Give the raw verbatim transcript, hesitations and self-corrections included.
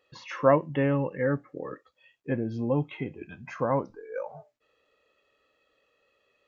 is Troutdale Airport. It is located in Troutdale.